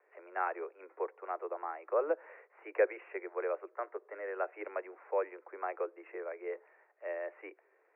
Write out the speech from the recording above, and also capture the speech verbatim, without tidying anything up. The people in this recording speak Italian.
seminario importunato da Michael. Si capisce che voleva soltanto ottenere la firma di un foglio in cui Michael diceva che eh, sì,